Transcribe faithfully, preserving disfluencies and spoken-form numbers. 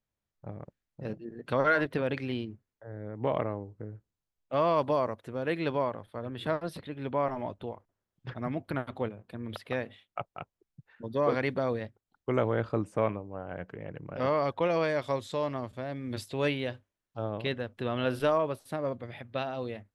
اه. الكوارع دي بتبقى رجلي. آه، بقرة وكده. اه بقرة، بتبقى رجل بقرة، فانا مش همسك رجل بقرة مقطوعة. انا ممكن اكلها كان ممسكهاش. موضوع كل- غريب قوي يعني. كلها وهي خلصانة، ما يعني ما. اه اكلها وهي خلصانة، فاهم، مستوية اه. كده بتبقى ملزقة، بس انا ببقى بحبها قوي يعني.